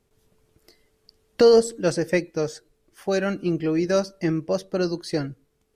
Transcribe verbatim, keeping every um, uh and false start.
Todos los efectos fueron incluidos en postproducción.